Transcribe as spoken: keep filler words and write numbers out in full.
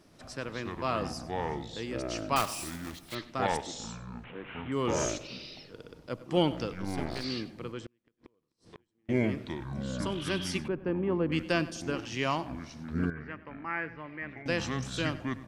que servem de base a este espaço fantástico que hoje aponta o seu caminho para dois mil e catorze. São duzentos e cinquenta mil habitantes da região, representam mais ou menos dez por cento